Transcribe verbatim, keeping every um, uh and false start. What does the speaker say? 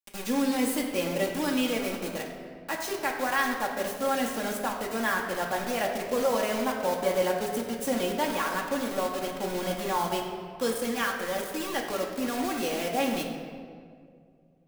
di giugno e settembre duemilaventitré. A circa quaranta persone sono state donate la bandiera tricolore e una copia della Costituzione italiana con il logo del comune di Novi, consegnate dal sindaco Pino Muliere e dai membri.